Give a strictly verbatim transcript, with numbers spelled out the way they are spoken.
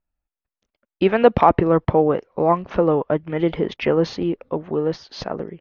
Even the popular poet Longfellow admitted his jealousy of Willis' salary.